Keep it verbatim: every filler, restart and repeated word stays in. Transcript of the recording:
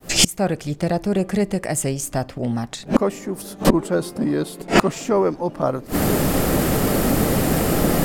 Historyk literatury, krytyk, eseista, tłumacz. Kościół współczesny jest kościołem opartym